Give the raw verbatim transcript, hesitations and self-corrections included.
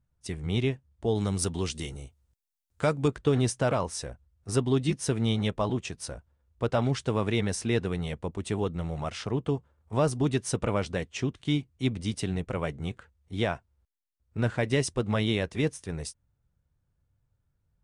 в мире, полном заблуждений. Как бы кто ни старался, заблудиться в ней не получится, потому что во время следования по путеводному маршруту вас будет сопровождать чуткий и бдительный проводник, я. Находясь под моей ответственностью,